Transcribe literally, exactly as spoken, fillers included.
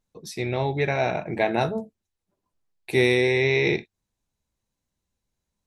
si no hubiera ganado, que